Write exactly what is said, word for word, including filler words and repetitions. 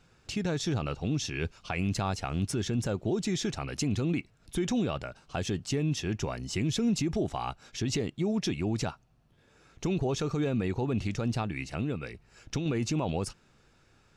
替代市场的同时，还应加强自身在国际市场的竞争力。最重要的还是坚持转型升级步伐，实现优质优价。中国社科院美国问题专家吕强认为，中美经贸摩擦